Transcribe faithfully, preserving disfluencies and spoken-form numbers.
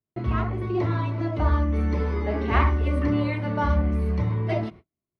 The cat is behind the box. The cat is near the box.